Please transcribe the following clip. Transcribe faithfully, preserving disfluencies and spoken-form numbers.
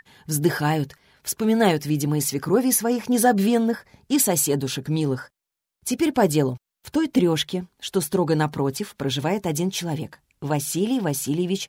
Вздыхают, вспоминают, видимо, и свекровей своих незабвенных, и соседушек милых. Теперь по делу. В той трёшке, что строго напротив, проживает один человек — Василий Васильевич